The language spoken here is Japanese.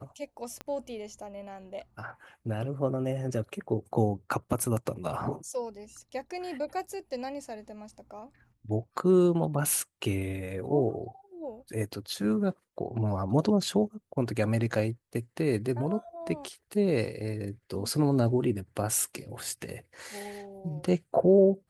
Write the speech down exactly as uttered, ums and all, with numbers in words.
結構スポーティーでしたね、なんで。あ、なるほどね。じゃあ結構こう活発だったんだ。そうです。逆に部活って何されてましたか？僕もバスケおを、おー。えっと、中学校、まあ、もともと小学校の時アメリカ行ってて、で、あ戻ってあ、きて、えっと、その名残でバスケをして、おー。で、高